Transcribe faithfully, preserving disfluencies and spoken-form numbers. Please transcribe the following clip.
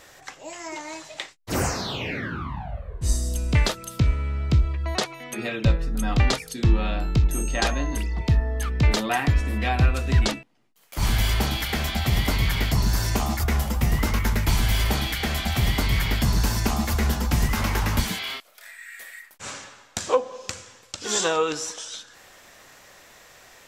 We headed up to the mountains to, uh, to a cabin and relaxed and got out of the heat. Oh, in the nose.